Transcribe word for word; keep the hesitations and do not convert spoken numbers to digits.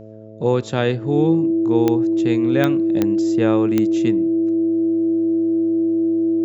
Oh Chai Hoo, Goh Cheng Liang and Siow Lee Chin